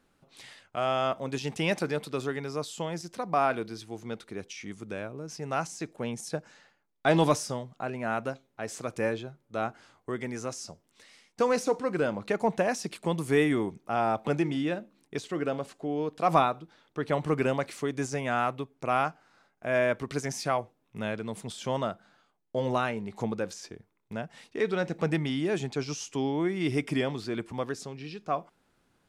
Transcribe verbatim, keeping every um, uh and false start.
Uh, onde a gente entra dentro das organizações e trabalha o desenvolvimento criativo delas e, na sequência, a inovação alinhada à estratégia da organização. Então, esse é o programa. O que acontece é que, quando veio a pandemia, esse programa ficou travado, porque é um programa que foi desenhado para é, o presencial, né? Ele não funciona online como deve ser, né? E aí, durante a pandemia, a gente ajustou e recriamos ele para uma versão digital.